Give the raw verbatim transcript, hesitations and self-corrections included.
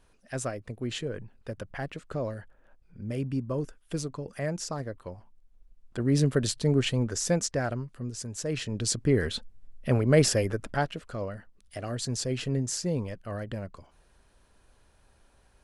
as I think we should, that the patch of color may be both physical and psychical, the reason for distinguishing the sense datum from the sensation disappears, and we may say that the patch of color and our sensation in seeing it are identical.